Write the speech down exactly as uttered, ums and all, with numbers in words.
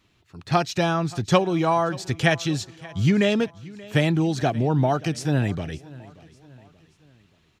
From touchdowns to total yards to catches, you name it, FanDuel's got more markets than anybody.